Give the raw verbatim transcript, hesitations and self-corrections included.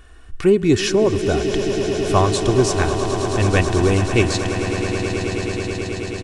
Pray be assured of that. Franz took his hat and went away in haste.